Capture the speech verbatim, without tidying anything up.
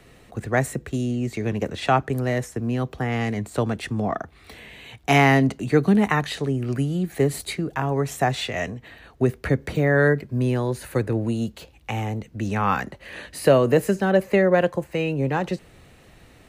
with recipes. You're going to get the shopping list, the meal plan, and so much more. And you're going to actually leave this two-hour session with prepared meals for the week and beyond. So this is not a theoretical thing. You're not just